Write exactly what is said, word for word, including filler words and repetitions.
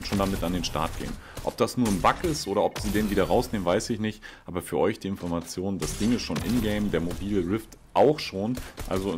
schon damit an den Start gehen. Ob das nur ein Bug ist oder ob sie den wieder rausnehmen, weiß ich nicht. Aber für euch die Information, das Ding ist schon in-game, der mobile Rift auch schon. Also